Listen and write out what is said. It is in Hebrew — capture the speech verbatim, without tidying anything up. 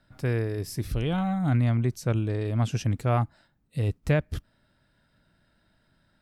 ספרייה, אני אמליץ על משהו שנקרא טאפ.